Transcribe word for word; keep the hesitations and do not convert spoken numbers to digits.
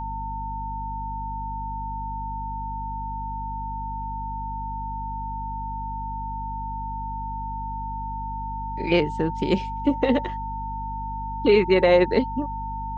Eso sí. Sí, sí era ese.